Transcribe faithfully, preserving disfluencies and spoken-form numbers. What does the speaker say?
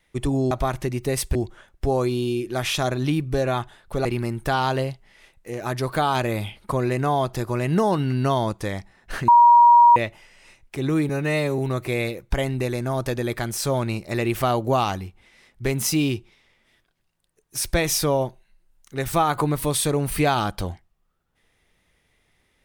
tu la parte di te puoi lasciare libera quella sperimentale, eh, a giocare con le note, con le non note, che lui non è uno che prende le note delle canzoni e le rifà uguali, bensì spesso le fa come fossero un fiato.